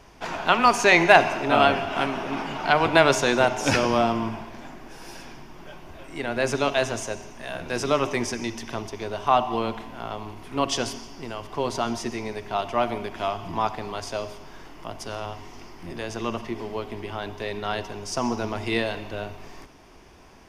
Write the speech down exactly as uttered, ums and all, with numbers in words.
I'm not saying that, you know, I, I'm, I would never say that, so, um, you know, there's a lot, as I said, uh, there's a lot of things that need to come together. Hard work, um, not just, you know, of course I'm sitting in the car, driving the car, Mark and myself, but uh, there's a lot of people working behind day and night, and some of them are here, and uh,